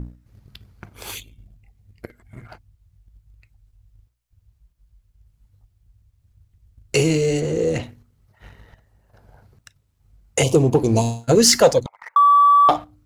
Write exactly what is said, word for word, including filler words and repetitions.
ええ。え、でも僕ナウシカとかあ